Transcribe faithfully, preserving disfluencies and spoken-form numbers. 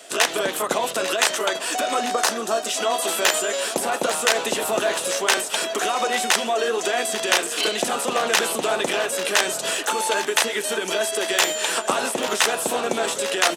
Dreck weg, verkauf dein Dreckstrack. Werd mal lieber clean und halt die Schnauze fett, Sack. Zeit, dass du endlich hier verreckst, du Schwanz. Begrabe dich und tu mal little dancey dance. Denn ich tanz so lange, bis du deine Grenzen kennst. Größter L B C geht zu dem Rest der Gang. Alles nur geschwätzt von dem Möchtegern.